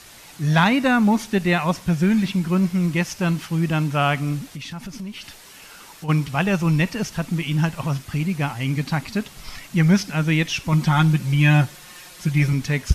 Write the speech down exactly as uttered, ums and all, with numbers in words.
Leider musste der aus persönlichen Gründen gestern früh dann sagen, ich schaffe es nicht. Und weil er so nett ist, hatten wir ihn halt auch als Prediger eingetaktet. Ihr müsst also jetzt spontan mit mir zu diesem Text